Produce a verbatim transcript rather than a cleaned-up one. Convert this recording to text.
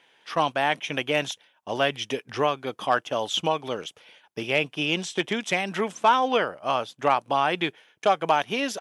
Trump action against alleged drug cartel smugglers. The Yankee Institute's Andrew Fowler uh, dropped by to talk about his